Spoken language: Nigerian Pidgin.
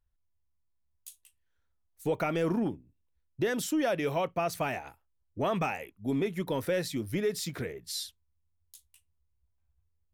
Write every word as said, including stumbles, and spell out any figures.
For Cameroon, dem suya dey hot pass fire. One bite go make you confess your village secrets.